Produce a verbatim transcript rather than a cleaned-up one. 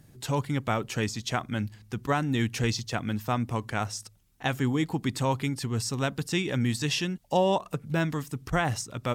talking about Tracy Chapman, the brand new Tracy Chapman fan podcast. Every week we'll be talking to a celebrity, a musician, or a member of the press about